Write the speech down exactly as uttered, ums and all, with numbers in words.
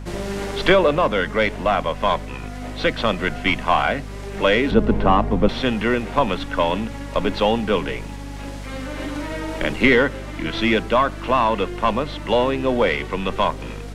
Still another great lava fountain, six hundred feet high, plays at the top of a cinder and pumice cone of its own building. And here you see a dark cloud of pumice blowing away from the fountain.